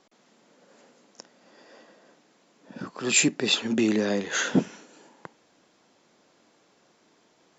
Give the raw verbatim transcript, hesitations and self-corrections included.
включи песню билли айлиш